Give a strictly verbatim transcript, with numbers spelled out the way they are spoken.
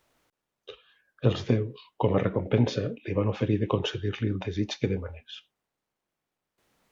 Els déus, com a recompensa, li van oferir de concedir-li el desig que demanés.